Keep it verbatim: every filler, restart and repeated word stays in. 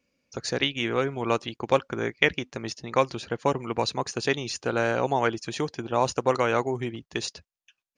Riigi võimuladviku palkade kergitamist ning haldusreform lubas maksta senistele omavalitsusjuhtidele aastapalga jagu hüvitist.